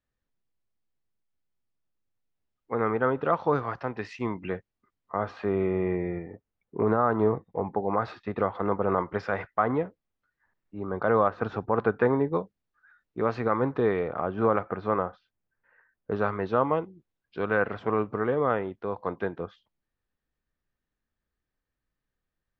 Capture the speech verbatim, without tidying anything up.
Bueno, mira, mi trabajo es bastante simple. Hace un año o un poco más estoy trabajando para una empresa de España y me encargo de hacer soporte técnico y básicamente ayudo a las personas. Ellas me llaman, yo les resuelvo el problema y todos contentos.